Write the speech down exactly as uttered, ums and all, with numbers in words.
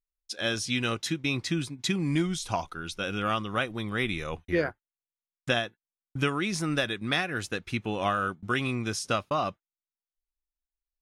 as you know, two being two two news talkers that are on the right wing radio. Here, yeah. That the reason that it matters that people are bringing this stuff up